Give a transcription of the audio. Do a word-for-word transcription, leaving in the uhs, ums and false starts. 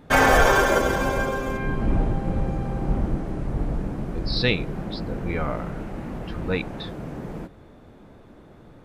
It seems that we are too late.